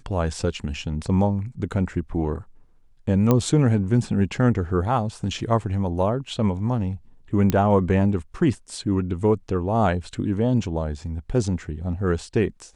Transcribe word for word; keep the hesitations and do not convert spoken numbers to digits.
supply such missions among the country poor. And no sooner had Vincent returned to her house than she offered him a large sum of money to endow a band of priests who would devote their lives to evangelizing the peasantry on her estates.